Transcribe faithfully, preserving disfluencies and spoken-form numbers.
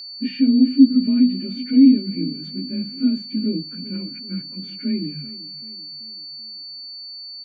The show often provided Australian viewers with their first look at outback Australia.